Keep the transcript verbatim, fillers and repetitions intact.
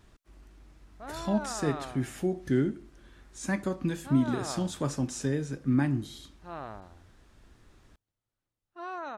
trente-sept rue Fauqueux, cinquante-neuf mille cent soixante-seize Magny